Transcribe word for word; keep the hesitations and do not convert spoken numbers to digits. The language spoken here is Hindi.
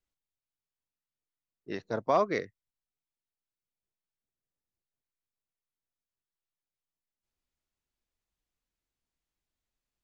ये कर पाओगे?